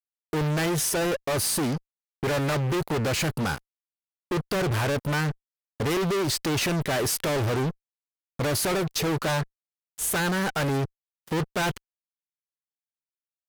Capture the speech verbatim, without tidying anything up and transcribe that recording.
उन्नाइस सय अस्सी र नब्बे को दशकमा उत्तर भारतमा रेलवे स्टेशनका स्टलहरू र सडक छेउका साना अनि फुटपाथ